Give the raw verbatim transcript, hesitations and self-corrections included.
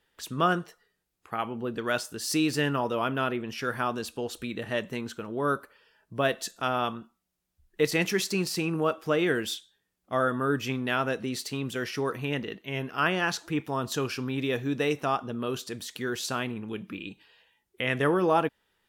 next month, probably the rest of the season, although I'm not even sure how this full speed ahead thing's going to work. But um, it's interesting seeing what players are emerging now that these teams are shorthanded. And I asked people on social media who they thought the most obscure signing would be. And there were a lot of